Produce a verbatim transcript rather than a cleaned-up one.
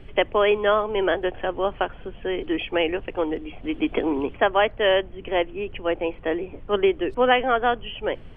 C'était pas énormément de savoir faire sur ces deux chemins-là, fait qu'on a décidé de déterminer. Ça va être euh, du gravier qui va être installé pour les deux, pour la grandeur du chemin.